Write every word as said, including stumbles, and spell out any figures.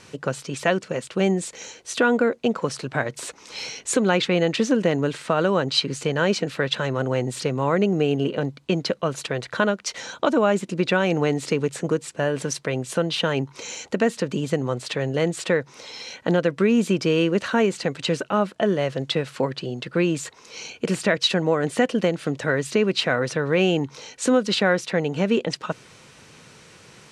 Gusty southwest winds, stronger in coastal parts. Some light rain and drizzle then will follow on Tuesday night and for a time on Wednesday morning, mainly on, into Ulster and Connacht. Otherwise, it'll be dry on Wednesday with some good spells of spring sunshine. The best of these in Munster and Leinster. Another breezy day with highest temperatures of eleven to fourteen degrees. It'll start to turn more unsettled then from Thursday with showers or rain. Some of the showers turning heavy and possible.